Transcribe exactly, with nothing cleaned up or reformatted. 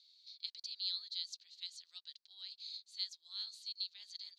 Epidemiologist Professor Robert Boy says while Sydney residents